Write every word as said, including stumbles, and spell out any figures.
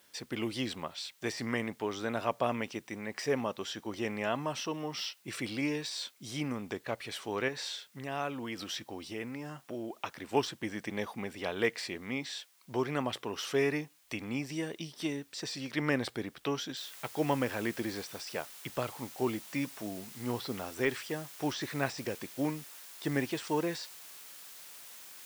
της επιλογής μας. Δεν σημαίνει πως δεν αγαπάμε και την εξαίματος οικογένειά μας, όμως οι φιλίες γίνονται κάποιες φορές μια άλλου είδους οικογένεια που ακριβώς επειδή την έχουμε διαλέξει εμείς, μπορεί να μας προσφέρει την ίδια ή και σε συγκεκριμένες περιπτώσεις ακόμα μεγαλύτερη ζεστασιά. Υπάρχουν κολλητοί που νιώθουν αδέρφια, που συχνά συγκατοικούν και μερικές φορές